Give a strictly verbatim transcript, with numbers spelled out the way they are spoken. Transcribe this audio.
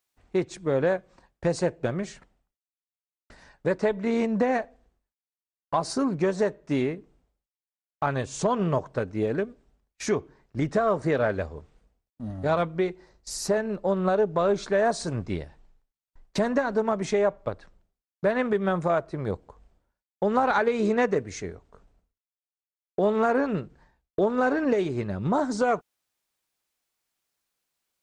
Hiç böyle pes etmemiş. Ve tebliğinde asıl gözettiği, hani son nokta diyelim, şu: litağfira lehum. Hmm. Ya Rabbi, sen onları bağışlayasın diye. Kendi adıma bir şey yapmadım. Benim bir menfaatim yok. Onlar aleyhine de bir şey yok. Onların onların lehine mahza